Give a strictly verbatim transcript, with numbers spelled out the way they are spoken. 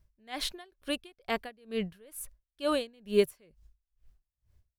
National cricket অ্যাকাডেমির dress কেউ এনে দিয়েছে।